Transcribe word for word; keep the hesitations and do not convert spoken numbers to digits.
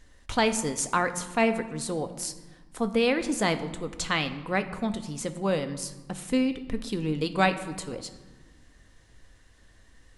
Places are its favourite resorts, for there it is able to obtain great quantities of worms, a food peculiarly grateful to it.